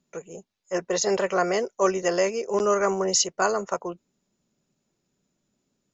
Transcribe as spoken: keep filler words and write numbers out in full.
el present Reglament o li delegui un òrgan municipal amb facultats.